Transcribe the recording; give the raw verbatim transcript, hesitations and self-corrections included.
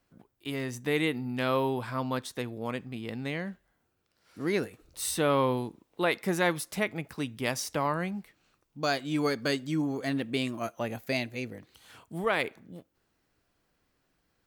is they didn't know how much they wanted me in there. Really? So, like, because I was technically guest starring. But you were, but you ended up being like a fan favorite. Right.